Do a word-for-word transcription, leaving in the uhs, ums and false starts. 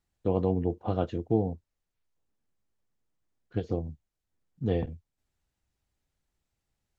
너가 너무 높아가지고, 그래서, 네,